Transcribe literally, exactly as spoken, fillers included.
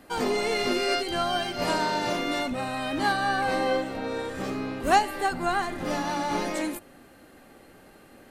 Questa guarda